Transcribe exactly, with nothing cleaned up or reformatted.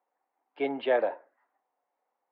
Quin gera?